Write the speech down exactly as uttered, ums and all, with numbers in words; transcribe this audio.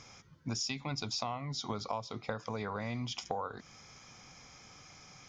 The sequence of songs was also carefully arranged for